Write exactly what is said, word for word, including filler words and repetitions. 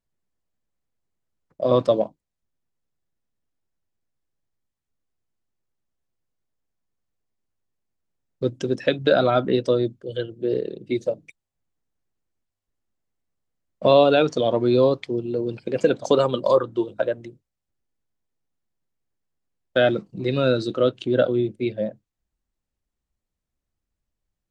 اه طبعا. كنت بتحب العاب ايه طيب غير ب- فيفا؟ اه لعبة العربيات وال- والحاجات اللي بتاخدها من الارض والحاجات دي. فعلا لينا ذكريات كبيرة قوي فيها يعني.